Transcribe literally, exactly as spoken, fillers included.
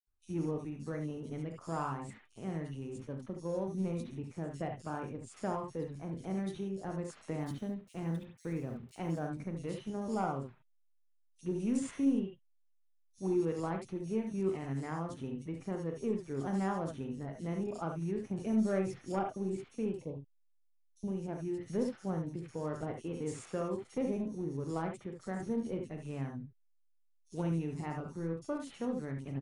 She will be bringing in the cry energies of the Golden Age, because that by itself is an energy of expansion and freedom and unconditional love. Do you see? We would like to give you an analogy, because it is through analogy that many of you can embrace what we speak of. We have used this one before, but it is so fitting we would like to present it again. When you have a group of children in